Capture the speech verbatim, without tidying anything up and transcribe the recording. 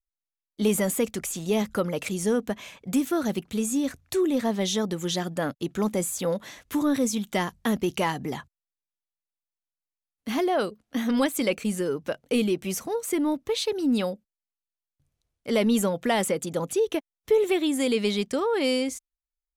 Les insectes auxiliaires comme la chrysope dévorent avec plaisir tous les ravageurs de vos jardins et plantations pour un résultat impeccable. Hello, moi c'est la chrysope et les pucerons c'est mon péché mignon. La mise en place est identique, pulvériser les végétaux et